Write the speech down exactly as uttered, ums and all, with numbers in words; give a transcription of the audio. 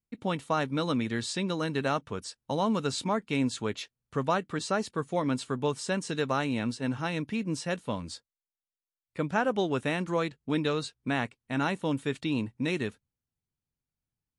three point five millimeter single-ended outputs, along with a smart gain switch, provide precise performance for both sensitive I E Ms and high-impedance headphones. Compatible with Android, Windows, Mac, and iPhone fifteen native.